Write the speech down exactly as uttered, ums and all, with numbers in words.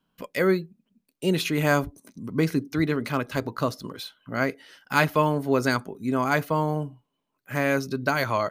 every industry have basically three different kind of type of customers, right? iPhone, for example, you know, iPhone has the diehard.